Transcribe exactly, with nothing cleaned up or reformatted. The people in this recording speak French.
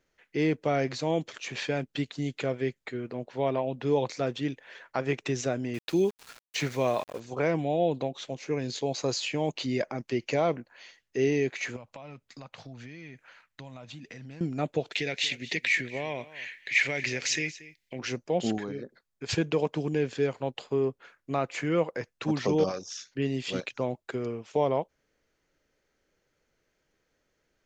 Et par exemple, tu fais un pique-nique avec, euh, donc voilà, en dehors de la ville, avec tes amis et tout, tu vas vraiment donc sentir une sensation qui est impeccable et que tu vas pas la trouver dans la ville elle-même, n'importe quelle activité que tu vas, que tu vas exercer. Donc je pense que Ouais, le fait de retourner vers notre nature est notre toujours base. Ouais. bénéfique. Donc euh, voilà.